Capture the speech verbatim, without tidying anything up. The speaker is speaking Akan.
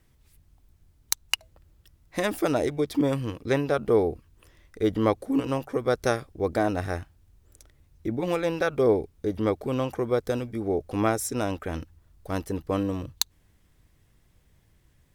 Hemfa na ibotum ehu Linda Doll, edwumakuw no nkrobata wɔ Ghana ha. Ibohu Linda Doll edwumakuw no nkrobata no bi wɔ Kumasi na Nkran, Kwantempɔn no mu.